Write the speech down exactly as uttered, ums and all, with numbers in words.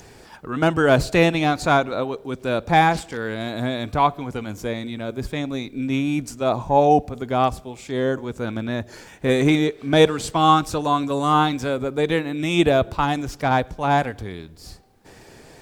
I remember uh, standing outside uh, w- with the pastor and, and talking with him and saying, you know, this family needs the hope of the gospel shared with them. And uh, he made a response along the lines uh, that they didn't need uh, pie-in-the-sky platitudes.